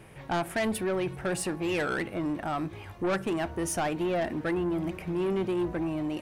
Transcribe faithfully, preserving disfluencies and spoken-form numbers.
Uh, Friends really persevered in um, working up this idea and bringing in the community, bringing in the